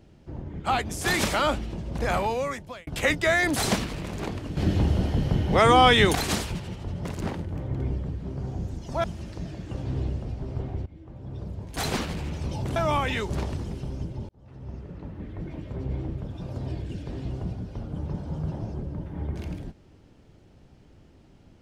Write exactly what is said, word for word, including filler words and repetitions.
Hide and seek, huh? Yeah, well, what are we playing? Kid games? Where are you? Where, Where are you?